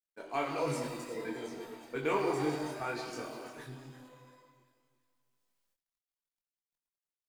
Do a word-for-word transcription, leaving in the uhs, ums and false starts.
Abi nasıl gitsin? But no one's listening to Spanish song.